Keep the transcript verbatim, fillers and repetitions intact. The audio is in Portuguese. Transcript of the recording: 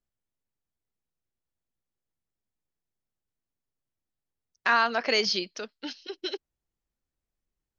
Ah, não acredito.